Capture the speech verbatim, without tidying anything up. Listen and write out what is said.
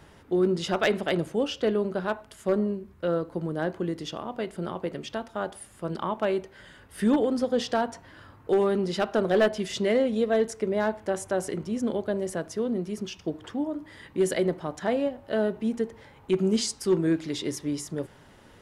Und ich habe einfach eine Vorstellung gehabt von äh, kommunalpolitischer Arbeit, von Arbeit im Stadtrat, von Arbeit für unsere Stadt. Und ich habe dann relativ schnell jeweils gemerkt, dass das in diesen Organisationen, in diesen Strukturen, wie es eine Partei äh, bietet, eben nicht so möglich ist, wie ich es mir